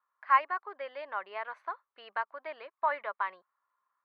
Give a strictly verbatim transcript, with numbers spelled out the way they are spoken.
ଖାଇବାକୁ ଦେଲେ ନଡ଼ିଆ ରସ, ପିଇବାକୁ ଦେଲେ ପଇଡ଼ ପାଣି।